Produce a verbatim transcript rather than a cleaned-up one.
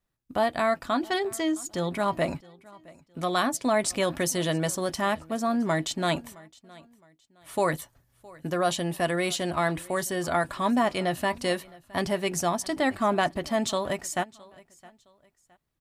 But our confidence is still dropping. The last large-scale precision missile attack was on March ninth. Fourth, the Russian Federation armed forces are combat ineffective and have exhausted their combat potential except